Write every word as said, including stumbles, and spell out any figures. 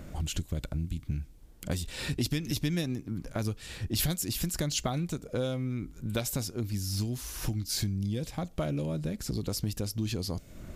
auch ein Stück weit anbieten. Ich, ich bin, ich bin mir, also ich fand's, ich finde es ganz spannend, ähm, dass das irgendwie so funktioniert hat bei Lower Decks, also dass mich das durchaus auch